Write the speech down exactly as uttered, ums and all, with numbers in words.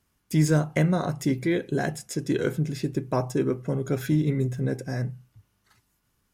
Dieser Emma-Artikel leitete die öffentliche Debatte über Pornografie im Internet ein.